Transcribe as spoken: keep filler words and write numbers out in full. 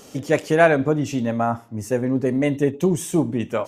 Di chiacchierare un po' di cinema mi sei venuta in mente tu subito.